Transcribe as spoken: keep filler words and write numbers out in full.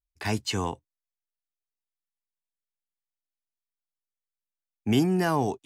会長。みんなを